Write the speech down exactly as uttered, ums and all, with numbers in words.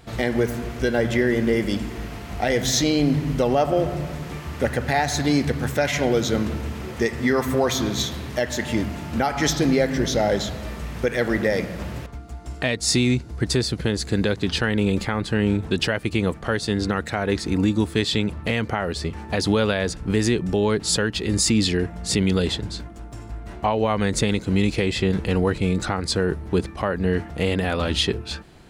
and with the Nigerian Navy. I have seen the level, the capacity, the professionalism that your forces execute, not just in the exercise, but every day. At sea, participants conducted training encountering the trafficking of persons, narcotics, illegal fishing, and piracy, as well as visit, board, search, and seizure simulations, all while maintaining communication and working in concert with partner and allied ships.